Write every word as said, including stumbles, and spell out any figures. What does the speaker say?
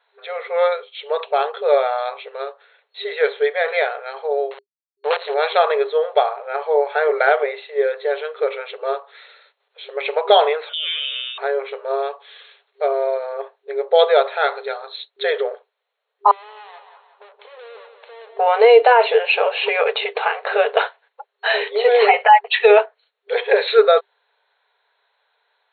就是说什么团课啊，什么器械随便练，然后我喜欢上那个宗吧，然后还有莱维系列健身课程，什么什么什么杠铃，还有什么呃那个 body attack 这样这种。哦，国内大学的时候是有去团课的，去踩单车。对，是的。